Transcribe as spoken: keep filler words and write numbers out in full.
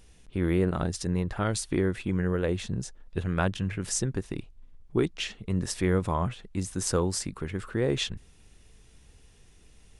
He realized in the entire sphere of human relations that imaginative sympathy, which, in the sphere of art, is the sole secret of creation.